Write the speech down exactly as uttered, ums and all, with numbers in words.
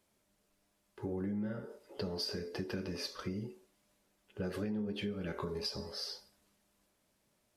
Pour l'humain dans cet état d'esprit, la vraie nourriture est la connaissance.